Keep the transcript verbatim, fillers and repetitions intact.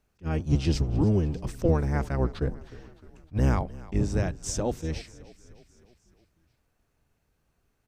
Uh, you just ruined a four and a half hour trip. Now, is that selfish?